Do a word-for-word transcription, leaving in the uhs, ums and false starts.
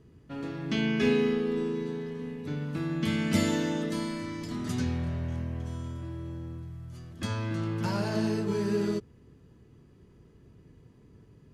I will